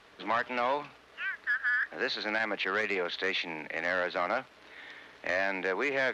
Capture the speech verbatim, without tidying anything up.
Martineau? Uh-huh. This is an amateur radio station in Arizona, and uh, we have